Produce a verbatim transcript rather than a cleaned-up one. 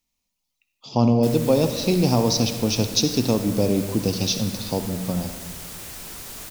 خانواده باید خیلی حواسش باشد چه کتابی برای کودکش انتخاب می‌کند.